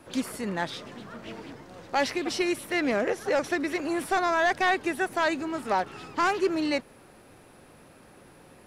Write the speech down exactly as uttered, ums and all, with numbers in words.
gitsinler. Başka bir şey istemiyoruz. Yoksa bizim insan olarak herkese saygımız var. Hangi millet